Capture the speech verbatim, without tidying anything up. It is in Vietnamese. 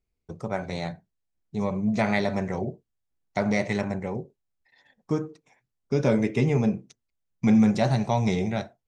Được có bạn bè, nhưng mà lần này là mình rủ, bạn bè thì là mình rủ. Cuối cuối tuần thì kiểu như mình mình mình trở thành con nghiện rồi.